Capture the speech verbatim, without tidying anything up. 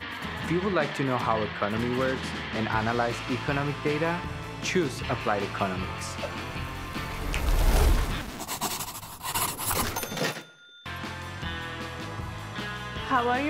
If you would like to know how economy works and analyze economic data, choose Applied Economics. How are you?